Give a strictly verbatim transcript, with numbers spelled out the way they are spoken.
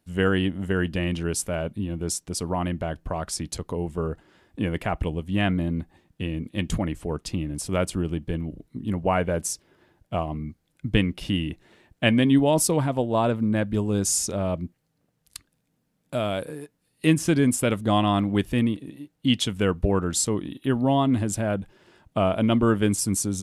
very, very dangerous that, you know, this this Iranian-backed proxy took over, you know, the capital of Yemen in, in twenty fourteen. And so that's really been, you know, why that's um, been key. And then you also have a lot of nebulous um, uh, incidents that have gone on within e- each of their borders. So Iran has had uh, a number of instances